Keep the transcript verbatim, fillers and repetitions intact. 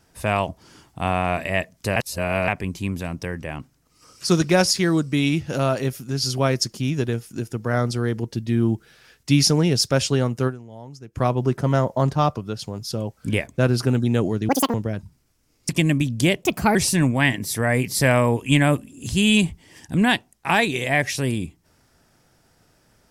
foul uh, at uh, tapping teams on third down. So the guess here would be, uh, if this is why it's a key, that if, if the Browns are able to do decently, especially on third and longs, they probably come out on top of this one. So yeah, that is going to be noteworthy. What's that, Brad? It's going to be get to Carson Wentz, right? So, you know, he, I'm not, I actually,